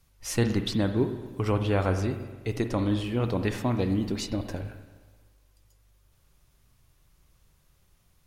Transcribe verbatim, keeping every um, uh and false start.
Celle des Pinabos, aujourd'hui arasée, était en mesure d'en défendre la limite occidentale.